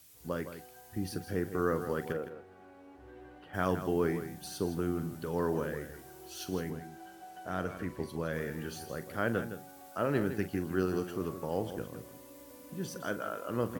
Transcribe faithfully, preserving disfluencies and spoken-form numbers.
like piece of paper of like a cowboy saloon doorway swing out of people's way and just like kind of, I don't even think he really looks where the ball's going. He just, I, I don't know if he